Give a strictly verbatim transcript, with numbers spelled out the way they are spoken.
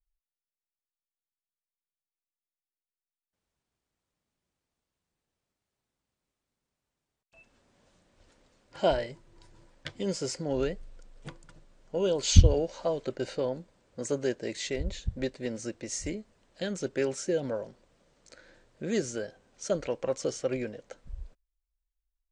Hi, in this movie we'll show how to perform the data exchange between the P C and the P L C ARM ROM with the central processor unit.